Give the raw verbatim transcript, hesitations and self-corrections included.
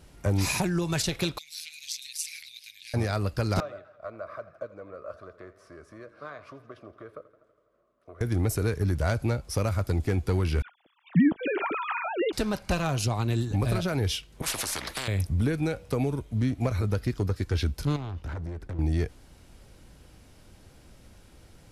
أن حلوا مشاكلكم يعني على الأقل. طيب عندنا حد أدنى من الأخلاقيات السياسية. طيب. شوف باش نكافئ. وهذه المسألة اللي دعاتنا صراحة كانت توجه. تم التراجع عن ال ما تراجعناش. واش تفسر لك؟ بلادنا تمر بمرحلة دقيقة ودقيقة جدا. تحديات أمنية